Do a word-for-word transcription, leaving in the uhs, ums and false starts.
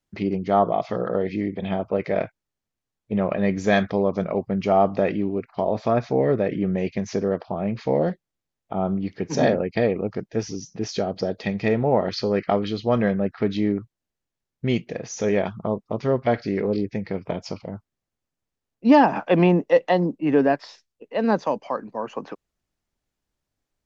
competing job offer, or if you even have like a, you know, an example of an open job that you would qualify for that you may consider applying for, um, you could say Hmm. like, hey, look at this is this job's at ten k more. So like I was just wondering, like, could you meet this? So yeah, I'll I'll throw it back to you. What do you think of that so far? Yeah, I mean, a- and you know, that's and that's all part and parcel to